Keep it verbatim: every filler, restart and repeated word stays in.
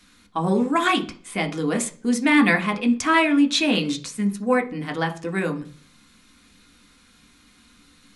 "All right," said Louis, whose manner had entirely changed since Wharton had left the room.